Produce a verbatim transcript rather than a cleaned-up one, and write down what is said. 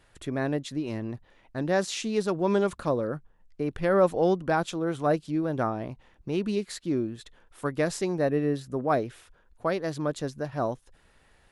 to manage the inn, and as she is a woman of color, a pair of old bachelors like you and I may be excused for guessing that it is the wife, quite as much as the health,